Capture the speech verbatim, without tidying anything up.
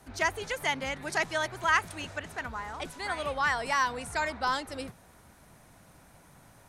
Jesse just ended, which I feel like was last week, but it's been a while. It's been right? a little while, yeah. We started Bunked and we